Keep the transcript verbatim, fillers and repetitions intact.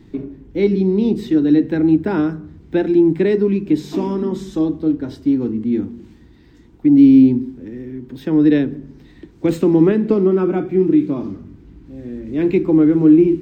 è l'inizio dell'eternità per gli increduli che sono sotto il castigo di Dio. Quindi eh, possiamo dire questo momento non avrà più un ritorno. Eh, e anche come abbiamo lì